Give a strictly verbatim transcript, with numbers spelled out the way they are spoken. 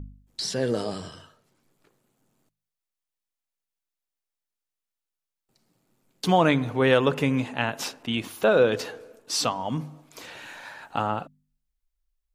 Selah. This morning we are looking at the third psalm. Uh,